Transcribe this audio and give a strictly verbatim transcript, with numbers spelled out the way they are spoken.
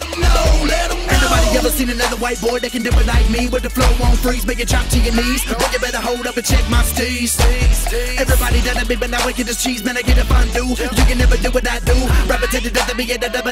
Anybody ever seen another white boy that can do it like me? With the flow on freeze, make it chop to your knees. Boy, you better hold up and check my steez. Everybody that I be, but now I get this cheese, man, I get a fondue. You can never do what I do. Rap it to the death of me,